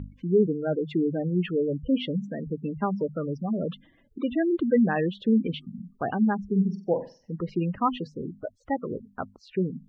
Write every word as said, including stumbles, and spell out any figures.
Yielding rather to his unusual impatience than taking counsel from his knowledge, he determined to bring matters to an issue by unmasking his force and proceeding cautiously but steadily up the stream.